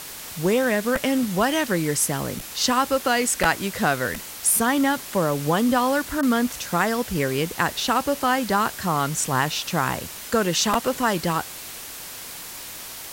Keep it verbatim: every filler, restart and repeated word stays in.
Wherever and whatever you're selling, Shopify's got you covered. Sign up for a one dollar per month trial period at shopify.com slash try. Go to Shopify.